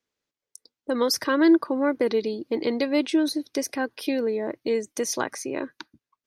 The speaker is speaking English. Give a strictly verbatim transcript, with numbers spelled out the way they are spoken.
The most common comorbidity in individuals with dyscalculia is dyslexia.